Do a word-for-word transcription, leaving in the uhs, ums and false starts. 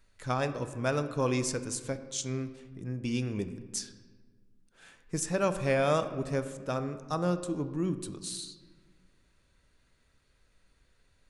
kind of melancholy satisfaction in being milked. His head of hair would have done honor to a Brutus.